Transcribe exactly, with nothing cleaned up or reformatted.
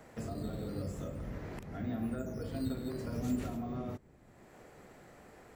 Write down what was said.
साजरा करत असतात आणि आमदार प्रशांत ठाकूर साहेबांचा आम्हाला